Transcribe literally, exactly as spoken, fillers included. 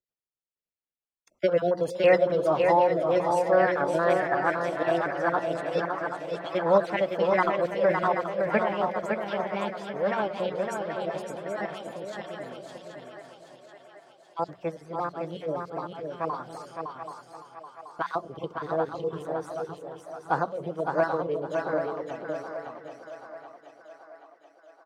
That we won't despair, that we go home, that we will stir our minds, our hearts today, our throughout this week. That we'll try to figure out what's your help, where do I help, where do I help next, where do I take this, where do I take this, where do I take this. All because it's about the you, it's about the cross. About helping people know Jesus, about helping people grow and be mature.